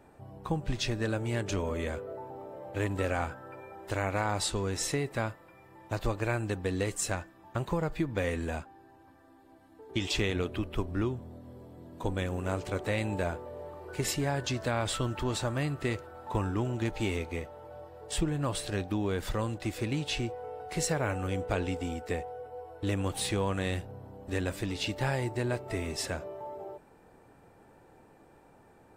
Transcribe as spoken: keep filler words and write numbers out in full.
complice della mia gioia, renderà tra raso e seta la tua grande bellezza ancora più bella. Il cielo tutto blu, come un'altra tenda che si agita sontuosamente con lunghe pieghe sulle nostre due fronti felici che saranno impallidite, l'emozione della felicità e dell'attesa.